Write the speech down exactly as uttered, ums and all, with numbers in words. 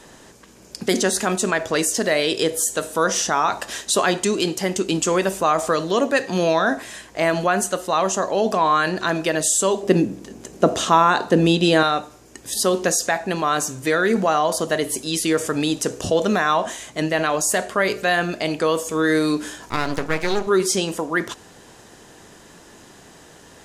They just come to my place today. It's the first shock, so I do intend to enjoy the flower for a little bit more. And once the flowers are all gone, I'm gonna soak the the pot, the media, soak the sphagnum moss very well so that it's easier for me to pull them out. And then I will separate them and go through um, the regular routine for repotting.